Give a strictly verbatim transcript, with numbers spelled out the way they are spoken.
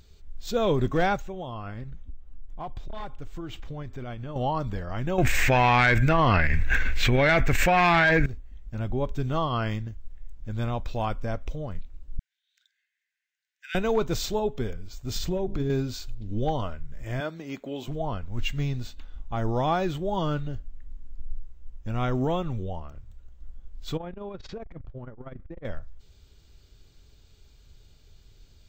So to graph the line, I'll plot the first point that I know on there. I know five, nine. So I got the five, and I go up to nine, and then I'll plot that point. I know what the slope is. The slope is one. M equals one, which means I rise one, and I run one. So I know a second point right there.